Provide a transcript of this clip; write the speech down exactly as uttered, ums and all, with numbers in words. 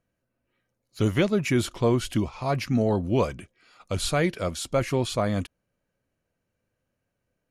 The village is close to Hodgemore Wood, a site of special scientific